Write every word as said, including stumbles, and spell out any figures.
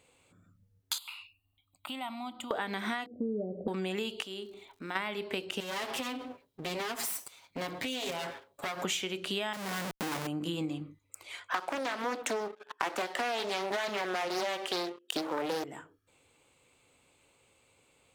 Kila mtu ana haki ya kumiliki mali peke yake binafsi na pia kwa kushirikiana na wengine. Hakuna mtu atakayenyang'anywa mali yake kiholela.